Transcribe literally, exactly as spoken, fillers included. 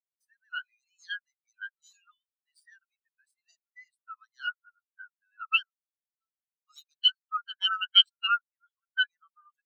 sede la alegría de que el anhelo de ser vicepresidente estaba ya al alcance de la mano, o de que tanto atacar a la casta que resulta que no conocen